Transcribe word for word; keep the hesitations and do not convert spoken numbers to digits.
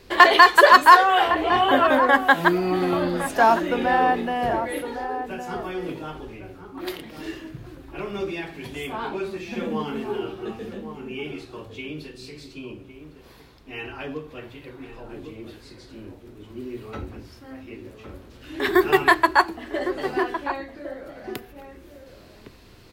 mm, stop the madness. That's not my only doppelganger. I don't know the actor's name. There was this show on in, uh, in the eighties called James at sixteen. And I looked like everybody called me James at sixteen. It was really annoying because I hated that show. Um, was it about a character or a character?